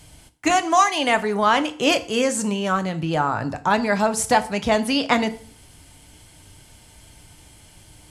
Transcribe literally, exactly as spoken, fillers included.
Good morning, everyone. It is Neon and Beyond. I'm your host, Steph McKenzie, and it's